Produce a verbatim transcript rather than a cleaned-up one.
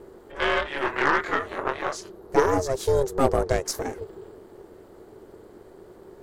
In America, you were, yes. Dad's a huge Bobo Dykes fan.